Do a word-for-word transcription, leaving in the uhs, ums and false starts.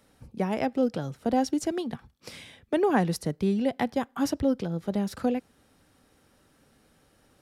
Jeg er blevet glad for deres vitaminer. Men nu har jeg lyst til at dele, at jeg også er blevet glad for deres kollagen.